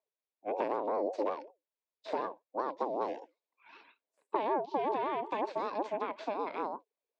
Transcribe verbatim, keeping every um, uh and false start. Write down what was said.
So, welcome in. Thank you for that introduction.